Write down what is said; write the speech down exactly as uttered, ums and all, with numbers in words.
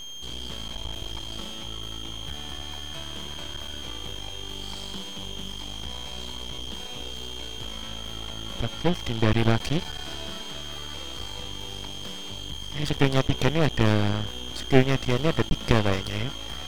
Oke, hindari lagi. Ini skillnya tiga ini ada skillnya dia ini ada tiga kayaknya ya.